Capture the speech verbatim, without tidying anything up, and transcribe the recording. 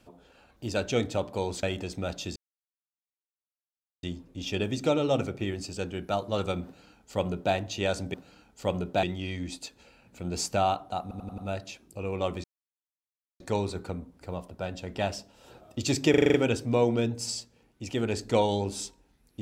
Is our joint top goal made as much as he, he should have? He's got a lot of appearances under his belt, a lot of them from the bench. He hasn't been from the bench used from the start that much, although a lot of his goals have come, come off the bench, I guess. He's just given us moments, he's given us goals.